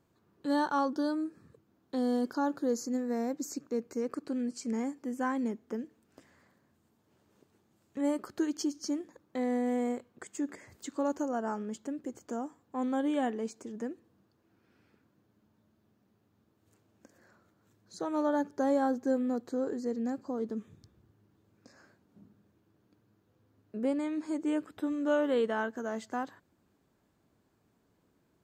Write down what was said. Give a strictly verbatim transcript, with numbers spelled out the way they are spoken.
Ve aldığım e, kar küresini ve bisikleti kutunun içine dizayn ettim. Ve kutu içi için e, küçük çikolatalar almıştım, Petito. Onları yerleştirdim. Son olarak da yazdığım notu üzerine koydum. Benim hediye kutum böyleydi arkadaşlar.